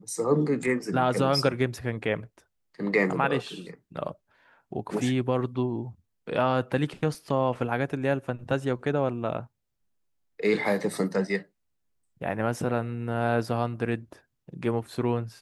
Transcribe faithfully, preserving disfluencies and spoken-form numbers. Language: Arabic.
بس هانجر جيمز كان لا، ذا جامد هانجر الصراحة. جيمز كان جامد. كان جامد اه كان معلش. جامد. اه. وفي وفي برضو. اه انت ليك يا اسطى في الحاجات اللي هي الفانتازيا وكده ولا؟ ايه الحياة الفانتازيا؟ يعني مثلا ذا هاندرد، جيم اوف ثرونز.